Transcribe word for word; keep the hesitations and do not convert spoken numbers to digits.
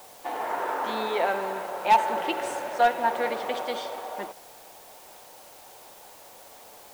Die ähm, ersten Kicks sollten natürlich richtig mit